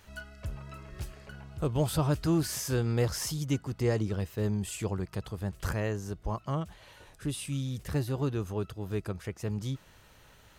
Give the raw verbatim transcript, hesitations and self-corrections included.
Bonsoir à tous, merci d'écouter Aligre F M sur le quatre-vingt-treize point un. Je suis très heureux de vous retrouver comme chaque samedi